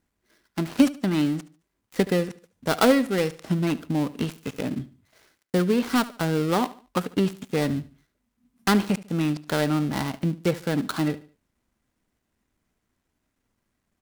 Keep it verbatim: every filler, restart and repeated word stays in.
And histamine triggers the ovaries to make more estrogen. So we have a lot of estrogen and histamine going on there in different kind of